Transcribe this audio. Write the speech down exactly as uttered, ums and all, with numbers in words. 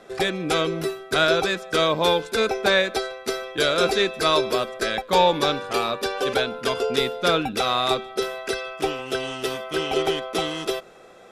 beginnen, het is de hoogste tijd. Je ziet wel wat er komen gaat, je bent nog niet te laat.